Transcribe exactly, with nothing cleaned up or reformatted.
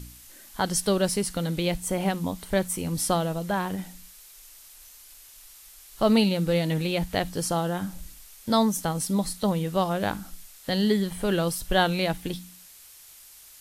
hade stora syskonen begett sig hemåt för att se om Sara var där. Familjen börjar nu leta efter Sara. Någonstans måste hon ju vara. Den livfulla och spralliga flickan.